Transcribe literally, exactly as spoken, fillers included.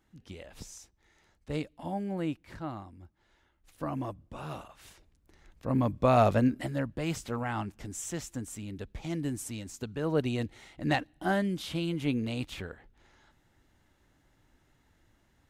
gifts. They only come from above, from above. And, and they're based around consistency and dependency and stability and, and that unchanging nature.